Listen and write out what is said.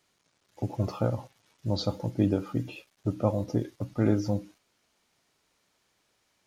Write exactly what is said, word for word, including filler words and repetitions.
Au contraire, dans certains pays d'Afrique, de parenté à plaisanterie.